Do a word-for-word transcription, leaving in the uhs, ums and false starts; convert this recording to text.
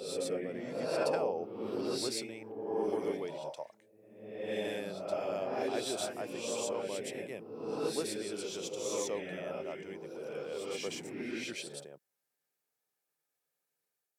somebody you can tell they're listening or they're waiting to talk. And uh, I just, I think there's so much, again, listening is just soaking in, not doing anything with it, especially from a leadership standpoint.